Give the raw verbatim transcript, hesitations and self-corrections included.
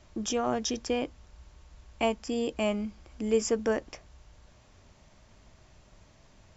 Georgette Attie and Lizabeth